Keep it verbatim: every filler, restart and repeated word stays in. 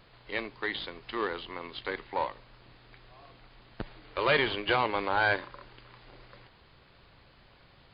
increase in tourism in the state of Florida. Uh, ladies and gentlemen, I